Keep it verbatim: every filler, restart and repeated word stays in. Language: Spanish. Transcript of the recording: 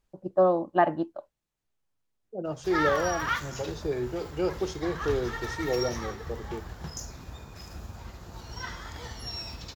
un poquito larguito. Bueno, sí, la verdad me parece. Yo, yo después, si querés, te, te sigo hablando, porque